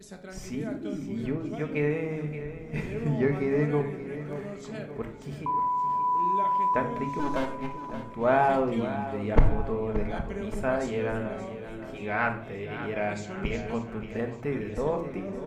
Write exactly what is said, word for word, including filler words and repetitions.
Sí, y yo, yo quedé, yo quedé con, ¿por qué tan rico, tan actuado? Y veía fotos de las pizzas y eran gigantes, y eran bien contundentes y de todos tipos.